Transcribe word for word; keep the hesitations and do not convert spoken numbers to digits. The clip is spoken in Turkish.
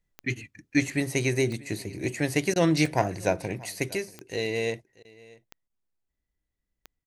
Üç- 3008 değil, üç yüz sekiz. üç bin sekiz onun Jeep hali zaten. üç yüz sekiz e,